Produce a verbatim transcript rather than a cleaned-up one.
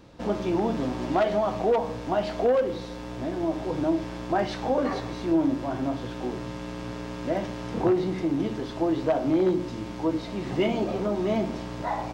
Conteúdo, mais uma cor, mais cores, né? Uma cor não, mais cores que se unem com as nossas cores, né? Cores infinitas, cores da mente, cores que vêm, que não mentem.